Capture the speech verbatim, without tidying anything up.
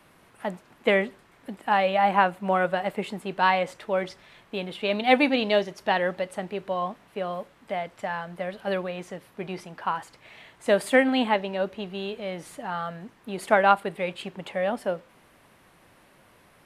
uh, there, I, I have more of an efficiency bias towards the industry. I mean, everybody knows it's better, but some people feel that um, there's other ways of reducing cost. So certainly having O P V is, um, you start off with very cheap material. So